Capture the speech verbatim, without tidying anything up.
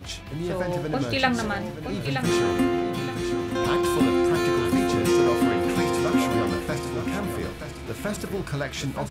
So, konti lang naman. Konti lang naman. Packed full of practical features that offer increased luxury on the festival can feel. The festival collection